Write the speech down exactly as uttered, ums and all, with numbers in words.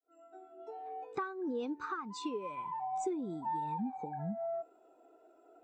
当年盼却醉颜红。